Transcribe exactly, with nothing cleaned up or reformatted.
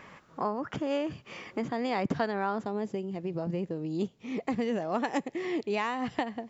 oh okay then suddenly I turn around someone saying happy birthday to me I'm just like what ya